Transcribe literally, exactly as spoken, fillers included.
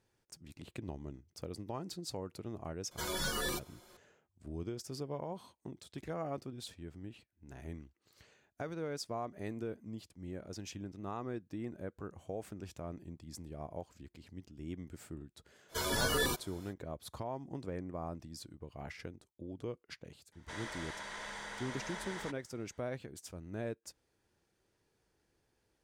wirklich genommen. zwanzig neunzehn sollte dann alles anders werden. Wurde es das aber auch? Und die klare Antwort ist hier für mich nein. iPadOS war am Ende nicht mehr als ein schillender Name, den Apple hoffentlich dann in diesem Jahr auch wirklich mit Leben befüllt. Neue Funktionen gab es kaum und wenn, waren diese überraschend oder schlecht implementiert. Die Unterstützung von externem Speicher ist zwar nett,